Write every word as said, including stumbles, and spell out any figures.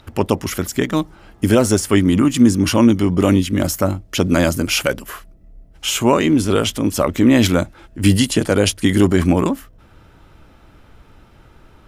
potopu szwedzkiego i wraz ze swoimi ludźmi zmuszony był bronić miasta przed najazdem Szwedów. Szło im zresztą całkiem nieźle. Widzicie te resztki grubych murów?